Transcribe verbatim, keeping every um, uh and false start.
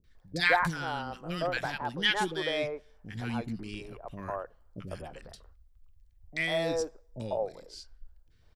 dot com. Learn about Happily Natural Day and how you can be a part of that event. As always,